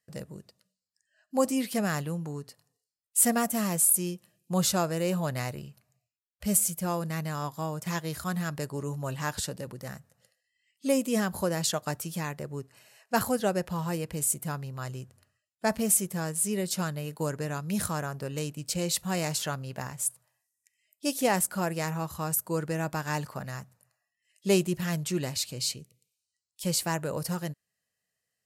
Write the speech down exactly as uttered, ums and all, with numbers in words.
بود. مدیر که معلوم بود. سمت هستی مشاوره هنری. پسیتا و ننه آقا و تقیخان هم به گروه ملحق شده بودند. لیدی هم خودش را قاطی کرده بود و خود را به پاهای پسیتا میمالید و پسیتا زیر چانه گربه را میخاراند و لیدی چشمهایش را میبست. یکی از کارگرها خواست گربه را بغل کند. لیدی پنجولش کشید. کشور به اتاق